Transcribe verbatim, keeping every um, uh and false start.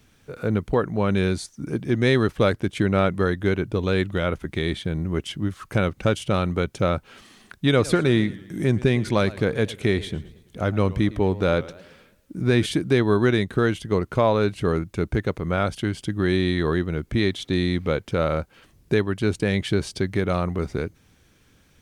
an important one is it, it may reflect that you're not very good at delayed gratification, which we've kind of touched on. But, uh, you know, certainly in things like uh, education, I've known people that they sh- they were really encouraged to go to college or to pick up a master's degree or even a P H D, but uh, they were just anxious to get on with it.